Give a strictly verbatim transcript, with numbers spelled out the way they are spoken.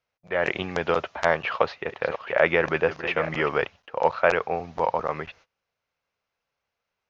در این مداد پنج خاصیت است که اگر به دستشان بیاوری تا آخر عمر با آرامش